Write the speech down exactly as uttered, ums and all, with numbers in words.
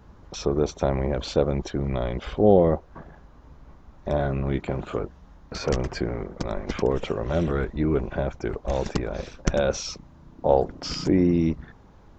So this time we have seven two nine four, and we can put seven two nine four to remember it. You wouldn't have to Alt E I S, Alt C,